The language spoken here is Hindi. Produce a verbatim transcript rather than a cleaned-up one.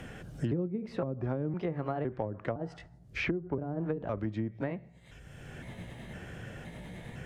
योगिक स्वाध्यायम के हमारे podcast Shiv Purana with Abhijit में